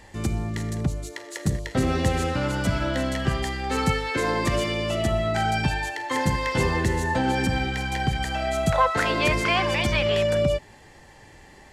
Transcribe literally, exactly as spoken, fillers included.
Propriété musée libre.